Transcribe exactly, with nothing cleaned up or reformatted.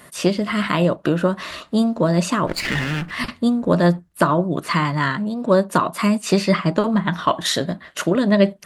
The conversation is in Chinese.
其实它还有比如说英国的下午茶，英国的早午餐啊，英国的早餐其实还都蛮好吃的，除了那个